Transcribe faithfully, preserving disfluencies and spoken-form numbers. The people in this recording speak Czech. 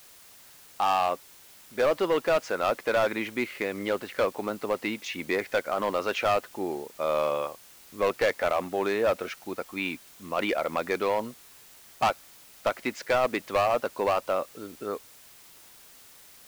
A byla to velká cena, která, když bych měl teďka komentovat její příběh, tak ano, na začátku uh, velké karamboly a trošku takový malý Armagedon, pak taktická bitva, taková ta uh,